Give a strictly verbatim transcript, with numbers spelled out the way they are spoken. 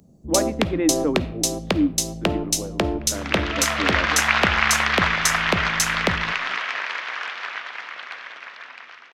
Why do you think it is so important to the people of Wales to stand up against the